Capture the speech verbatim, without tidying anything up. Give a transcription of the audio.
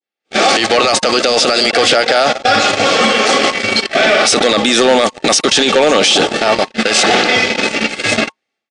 Výborná stabilita ze strany Miklošáka. Se to nabízelo na naskočený koleno ještě. Áno, presne.